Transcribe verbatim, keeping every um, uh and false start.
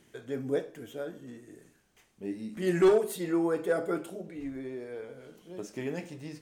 des mouettes, tout ça. Mais il... Puis l'eau, si l'eau était un peu trop... Puis, euh... Parce qu'il y en a qui disent